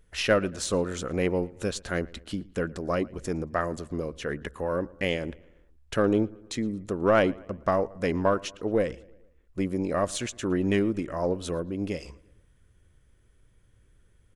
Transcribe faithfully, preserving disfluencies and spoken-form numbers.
shouted the soldiers, unable this time to keep their delight within the bounds of military decorum, and, turning to the right about, they marched away, leaving the officers to renew the all-absorbing game.